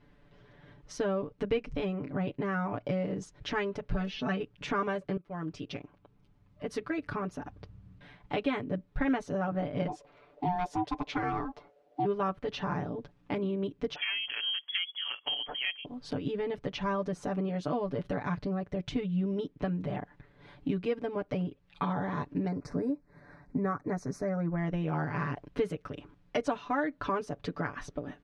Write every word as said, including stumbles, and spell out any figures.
So the big thing right now is trying to push like trauma-informed teaching. It's a great concept. Again, the premise of it is you listen to the child, you love the child, and you meet the child. So even if the child is seven years old, if they're acting like they're two, you meet them there. You give them what they are at mentally, not necessarily where they are at physically. It's a hard concept to grasp with.